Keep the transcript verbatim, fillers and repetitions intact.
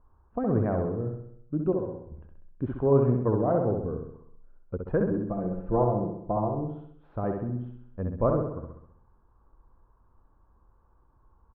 Finally, however, the door opened, disclosing a rival burg, attended by a throng of bottles, siphons, and buttercream.